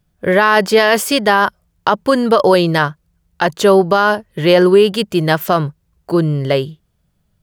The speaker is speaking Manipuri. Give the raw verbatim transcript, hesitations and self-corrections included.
ꯔꯥꯖ꯭ꯌ ꯑꯁꯤꯗ ꯑꯄꯨꯟꯕ ꯑꯣꯏꯅ ꯑꯆꯧꯕ ꯔꯦꯜꯋꯦꯒꯤ ꯇꯤꯟꯅꯐꯝ ꯀꯨꯟ ꯂꯩ꯫